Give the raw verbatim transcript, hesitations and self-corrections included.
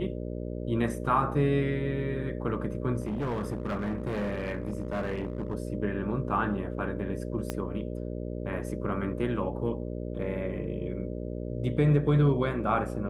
In estate quello che ti consiglio sicuramente è visitare il più possibile le montagne, fare delle escursioni, eh, sicuramente in loco. eh, Dipende poi dove vuoi andare, se